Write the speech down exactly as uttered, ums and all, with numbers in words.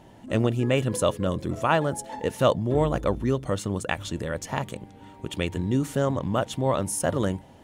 And when he made himself known through violence, it felt more like a real person was actually there attacking, which made the new film much more unsettling